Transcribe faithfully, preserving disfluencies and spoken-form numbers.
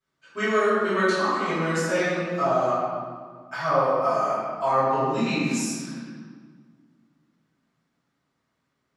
We were we were talking and we were saying uh, how uh, our beliefs